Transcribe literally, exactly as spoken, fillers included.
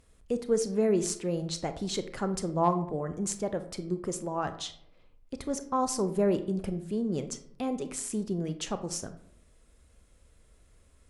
It was very strange that he should come to Longbourn instead of to Lucas Lodge. It was also very inconvenient and exceedingly troublesome.